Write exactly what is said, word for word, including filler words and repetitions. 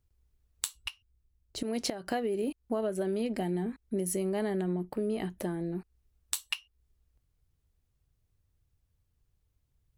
Kimwe cya kabiri wabaza migana ni zingana na makumi atanu.